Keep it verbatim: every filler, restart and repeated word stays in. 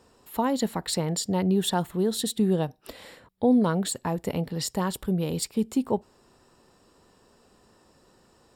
Pfizer-vaccins naar New South Wales te sturen. Onlangs uitte enkele staatspremiers kritiek op